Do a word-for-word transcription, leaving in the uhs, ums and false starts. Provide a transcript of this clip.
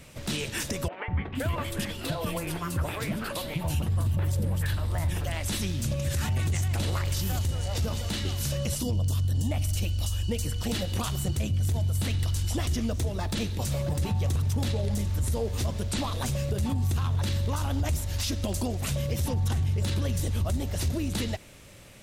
Yeah, they gon' make me kill them. No way in my career. Okay, unless that's seed, and that's the life. Yo, it's all about the next caper. Niggas claiming problems and acres for the sake of snatching up all that paper. When we get my true role meets the soul of the twilight. The news highlight. A lot of nights, shit don't go right. It's so tight, it's blazing. A nigga squeezed in that.